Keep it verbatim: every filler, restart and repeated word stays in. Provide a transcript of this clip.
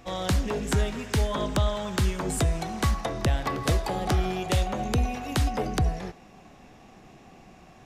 Đường dây qua bao nhiêu rừng, đàn thơ ta đi đem